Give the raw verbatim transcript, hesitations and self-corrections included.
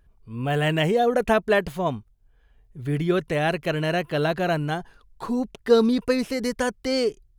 मला नाही आवडत हा प्लॅटफॉर्म. व्हिडिओ तयार करणाऱ्या कलाकारांना खूप कमी पैसे देतात ते.